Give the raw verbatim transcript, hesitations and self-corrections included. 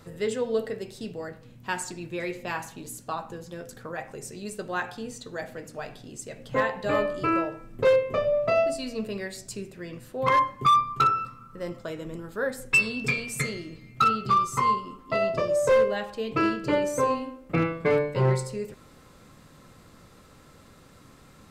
The visual look of the keyboard has to be very fast for you to spot those notes correctly. So use the black keys to reference white keys. So you have cat, dog, eagle. Just using fingers two, three, and four. And then play them in reverse. E, D, C, E, D, C, E, D, C, left hand, E, D, C. Fingers two, three.